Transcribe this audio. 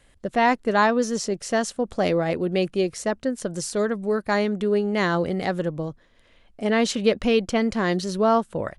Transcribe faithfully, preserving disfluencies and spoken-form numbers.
The fact that I was a successful playwright would make the acceptance of the sort of work I am doing now inevitable, and I should get paid ten times as well for it.